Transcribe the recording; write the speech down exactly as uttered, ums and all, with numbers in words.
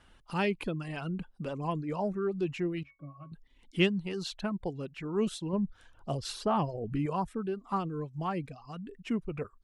I command that on the altar of the Jewish God, in his temple at Jerusalem, a sow be offered in honor of my god, Jupiter.